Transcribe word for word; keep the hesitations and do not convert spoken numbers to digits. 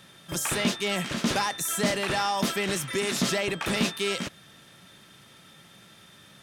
Sinking, about to set it off in this bitch Jada Pinkett.